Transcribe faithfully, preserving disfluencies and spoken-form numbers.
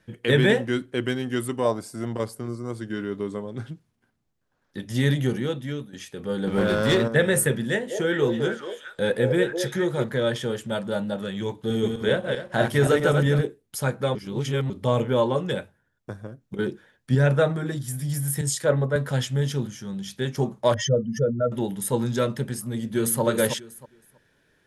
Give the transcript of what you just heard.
Ebenin, Ebe gö- ebenin gözü bağlı. Sizin bastığınızı nasıl görüyordu o zamanlar? e, diğeri görüyor diyor işte böyle böyle diye. Ha. Demese bile şöyle oluyor. E, ebe çıkıyor kanka yavaş yavaş merdivenlerden yoklaya yoklaya. Herkes zaten bir yere saklanmış oluyor. Şey, dar bir alan ya. Aha. Böyle bir yerden böyle gizli gizli ses çıkarmadan kaçmaya çalışıyorsun işte. Çok aşağı düşenler de oldu. Salıncağın tepesinde gidiyor salak aşağı.